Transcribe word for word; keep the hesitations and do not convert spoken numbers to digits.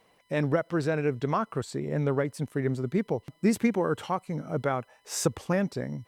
and representative democracy and the rights and freedoms of the people. These people are talking about supplanting